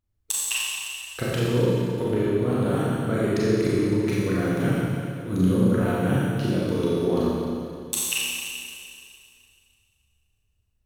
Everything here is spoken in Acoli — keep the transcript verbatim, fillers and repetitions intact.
Katoko obedo kwanda ma kitedo kirubo ki muranga onyo muranga ki labolo kwon.